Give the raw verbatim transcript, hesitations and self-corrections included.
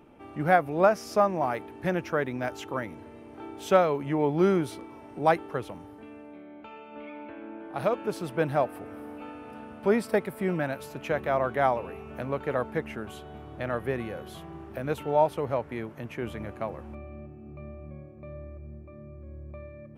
you have less sunlight penetrating that screen, so you will lose light prism. I hope this has been helpful. Please take a few minutes to check out our gallery and look at our pictures and our videos, and this will also help you in choosing a color.